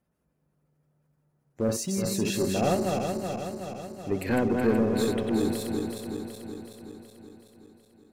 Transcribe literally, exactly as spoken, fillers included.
Voici ce schéma. Les grains de pollen se trouvent